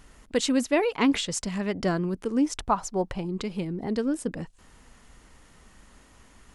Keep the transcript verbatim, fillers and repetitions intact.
but she was very anxious to have it done with the least possible pain to him and Elizabeth.